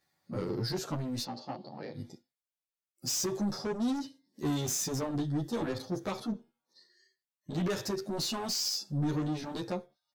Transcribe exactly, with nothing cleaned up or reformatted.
euh, jusqu'en mille huit cent trente en réalité. Ces compromis et ces ambiguïtés, on les retrouve partout. Liberté de conscience, mais religion d'État.